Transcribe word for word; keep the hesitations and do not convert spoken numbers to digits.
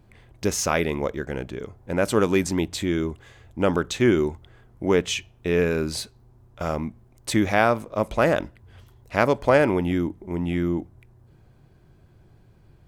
deciding what you're going to do. And that sort of leads me to number two, which is um, to have a plan. Have a plan when you when you